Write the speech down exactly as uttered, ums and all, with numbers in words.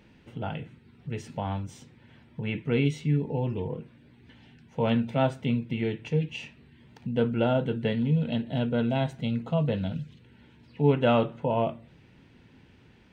life. Response: we praise you, O Lord, for entrusting to your church the blood of the new and everlasting covenant, poured out for